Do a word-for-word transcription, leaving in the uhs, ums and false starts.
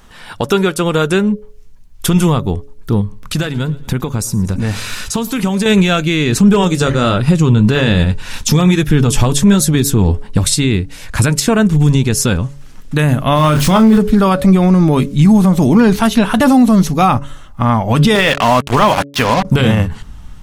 어떤 결정을 하든 존중하고 또 기다리면 될 것 같습니다. 네. 선수들 경쟁 이야기 손병화 기자가 네. 해줬는데 중앙 미드필더 좌우 측면 수비수 역시 가장 치열한 부분이겠어요. 네, 어, 중앙 미드필더 같은 경우는 뭐 이호 선수 오늘 사실 하대성 선수가 아, 어제 어, 돌아왔죠. 네. 네.